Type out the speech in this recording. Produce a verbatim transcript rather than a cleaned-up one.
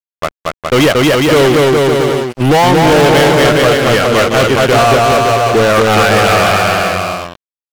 So yeah, so yeah, so, so, so, so long road, yeah, yeah, yeah, yeah, yeah, where I. Uh,